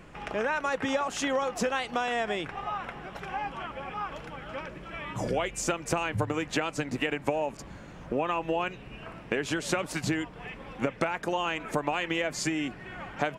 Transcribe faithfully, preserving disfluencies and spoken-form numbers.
And that might be all she wrote tonight in Miami. Quite some time for Malik Johnson to get involved. One-on-one, there's your substitute. The back line for Miami F C have